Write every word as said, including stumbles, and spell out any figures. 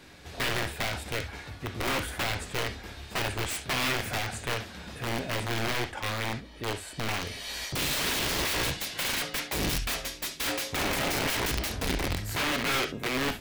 progress faster, it moves faster, things respond faster, and as we know, time is money. Some of the, the most